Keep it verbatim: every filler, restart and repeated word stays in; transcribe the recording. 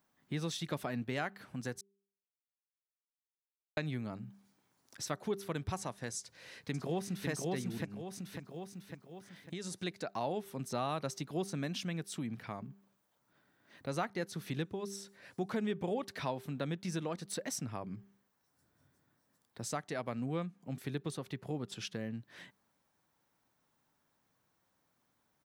Jesus stieg auf einen Berg und setzte sich mit seinen Jüngern. Es war kurz vor dem Passafest, dem großen Fest der Juden. Großen, großen, großen, großen, Jesus blickte auf und sah, dass die große Menschenmenge zu ihm kam. Da sagte er zu Philippus: Wo können wir Brot kaufen, damit diese Leute zu essen haben? Das sagte er aber nur, um Philippus auf die Probe zu stellen.